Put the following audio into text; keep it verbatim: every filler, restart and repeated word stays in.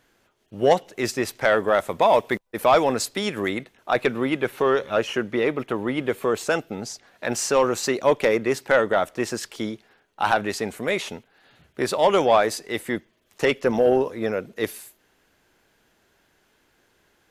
what is this paragraph about? Because if I want to speed read, I could read the fir- I should be able to read the first sentence and sort of see, okay, this paragraph, this is key, I have this information. Because otherwise, if you take them all, you know, if